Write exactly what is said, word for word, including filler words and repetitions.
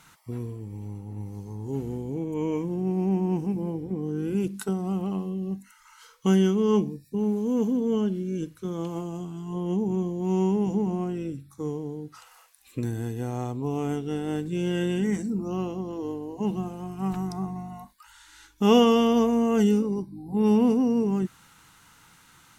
Oika, oika, oika, 내 아무에게 일러라.